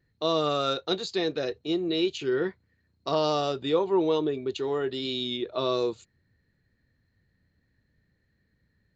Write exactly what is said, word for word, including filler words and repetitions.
uh, understand that in nature, uh, the overwhelming majority of